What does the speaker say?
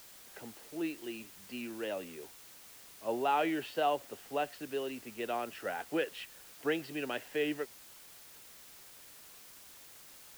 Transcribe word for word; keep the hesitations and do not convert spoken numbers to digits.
completely derail you. Allow yourself the flexibility to get on track, which brings me to my favorite